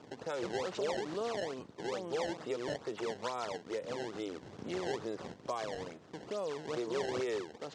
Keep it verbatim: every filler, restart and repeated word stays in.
Because it's all learning. Your, your message, your vibe, your energy yeah. is inspiring. Go. It really is.